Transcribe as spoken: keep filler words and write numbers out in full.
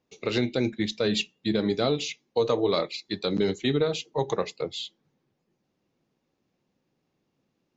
presenten cristalls piramidals o tabulars, i també en fibres o crostes.